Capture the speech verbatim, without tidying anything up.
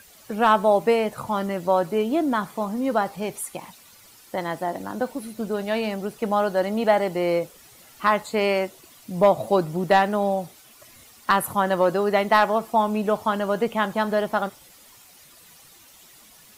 روابط، خانواده، یه مفاهیمی رو باید حفظ کرد به نظر من، به خصوص تو دنیای امروز که ما رو داره میبره به هرچه با خود بودن و از خانواده بودن، در واقع فامیل و خانواده کم کم داره فقط